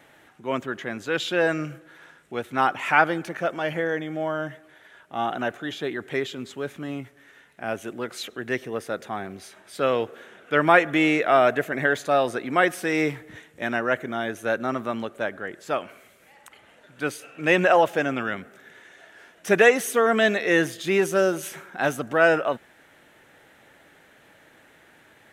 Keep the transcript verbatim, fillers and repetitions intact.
going through a transition with not having to cut my hair anymore, uh, and I appreciate your patience with me as it looks ridiculous at times. So there might be uh, different hairstyles that you might see, and I recognize that none of them look that great. So just name the elephant in the room. Today's sermon is Jesus as the bread of